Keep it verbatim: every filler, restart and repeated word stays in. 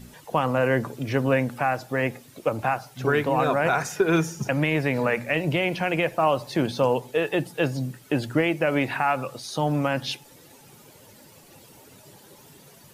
Quan Leonard dribbling, fast break, um, pass to Breaking Galan, up right? passes. Amazing, like and getting trying to get fouls too. So it, it's it's it's great that we have so much